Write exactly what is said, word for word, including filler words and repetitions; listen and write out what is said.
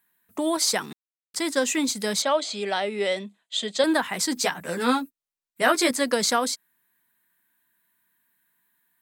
多想，这则讯息的消息来源是真的还是假的呢？了解这个消息